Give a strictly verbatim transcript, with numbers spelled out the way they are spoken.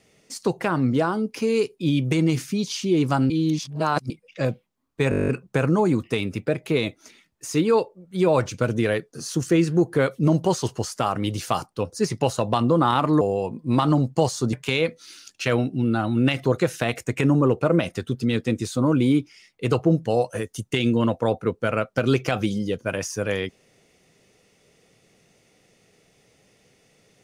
Questo cambia anche i benefici e i vantaggi eh, per, per noi utenti, perché se io, io oggi, per dire, su Facebook non posso spostarmi di fatto, sì, sì, posso abbandonarlo, ma non posso dire che c'è un, un, un network effect che non me lo permette. Tutti i miei utenti sono lì e dopo un po' eh, ti tengono proprio per, per le caviglie, per essere...